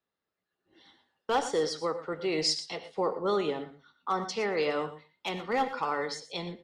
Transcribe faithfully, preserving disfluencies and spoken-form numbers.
Buses were produced at Fort William, Ontario, and railcars in